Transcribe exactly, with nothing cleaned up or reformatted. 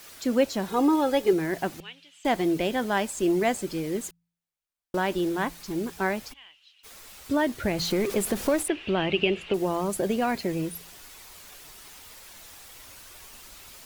to which a homooligomer of one to seven beta-lysine residues, lydine lactam, are attached. Blood pressure is the force of blood against the walls of the arteries.